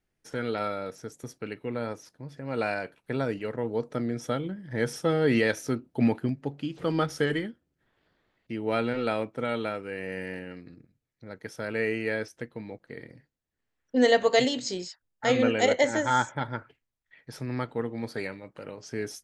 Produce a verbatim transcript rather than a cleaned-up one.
En las estas películas, ¿cómo se llama? La, creo que la de Yo Robot también sale. Esa y es como que un poquito más seria. Igual en la otra, la de mm, la que sale ella, este como que. En el apocalipsis. Hay un, Ándale, e- la que. ese Ajá, es, ajá, ajá. Eso no me acuerdo cómo se llama, pero sí es.